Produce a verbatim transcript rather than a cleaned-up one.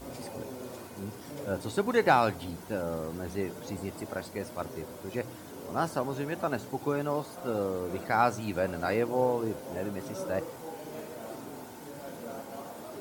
Co se bude dál dít mezi příznivci pražské Sparty? Protože ona samozřejmě ta nespokojenost vychází ven najevo, nevím, jestli jste